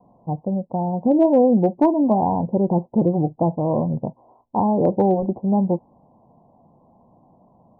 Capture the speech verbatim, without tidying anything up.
왔으니까 세 명은 못 보는 거야. 걔를 다시 데리고 못 가서. 그래서 아 여보 우리 둘만 보